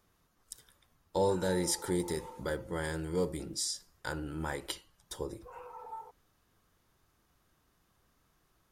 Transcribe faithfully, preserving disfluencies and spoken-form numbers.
All that is created by Brian Robbins and Mike Tolley.